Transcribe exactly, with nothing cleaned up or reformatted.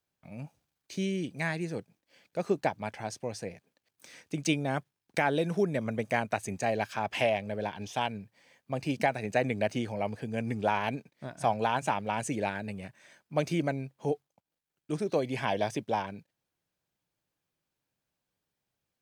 ที่ง่ายที่สุดก็คือกลับมา trust process จริงๆนะการเล่นหุ้นเนี่ยมันเป็นการตัดสินใจราคาแพงในเวลาอันสั้นบางทีการตัดสินใจหนึ่งนาทีของเรามันคือเงินหนึ่งล้านสองล้านสามล้านสี่ล้านอย่างเงี้ยบางทีมันรู้สึกตัวอีกทีหายแล้วสิบล้าน